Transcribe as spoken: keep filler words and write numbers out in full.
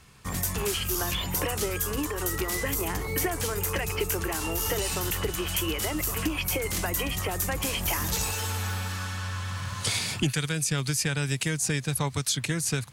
Jeśli masz sprawę nie do rozwiązania, zadzwoń w trakcie programu. Telefon czterdzieści jeden dwieście dwadzieścia dwadzieścia. Interwencja, audycja Radia Kielce i T V P trzy Kielce.